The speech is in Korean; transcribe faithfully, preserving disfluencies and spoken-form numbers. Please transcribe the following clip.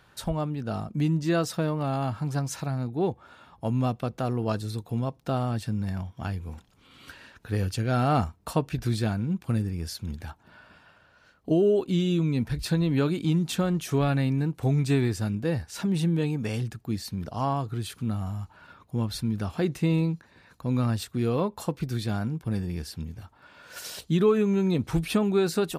송합니다. 민지야, 서영아 항상 사랑하고 엄마 아빠 딸로 와줘서 고맙다 하셨네요. 아이고. 그래요. 제가 커피 두 잔 보내드리겠습니다. 오이육 님, 백천님, 여기 인천 주안에 있는 봉제회사인데 삼십 명이 매일 듣고 있습니다. 아, 그러시구나. 고맙습니다. 화이팅! 건강하시고요. 커피 두 잔 보내드리겠습니다. 일오육육 님, 부평구에서